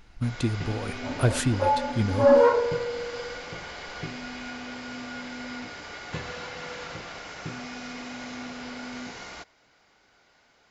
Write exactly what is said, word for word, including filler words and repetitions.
My dear boy, I feel it, you know.